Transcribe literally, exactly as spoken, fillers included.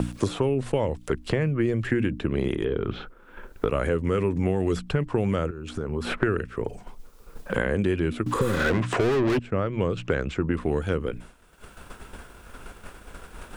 The sole fault that can be imputed to me is that I have meddled more with temporal matters than with spiritual, and it is a crime for which I must answer before heaven.